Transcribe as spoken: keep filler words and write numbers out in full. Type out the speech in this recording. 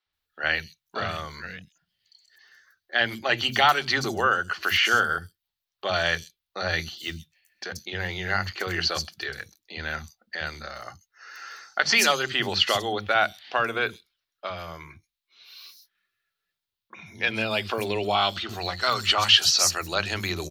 right? Right, um, right. And like you got to do the work for sure, but like you, you know, you don't have to kill yourself to do it, you know. And uh, I've seen other people struggle with that part of it. Um, and then like for a little while, people were like, "Oh, Josh has suffered. Let him be the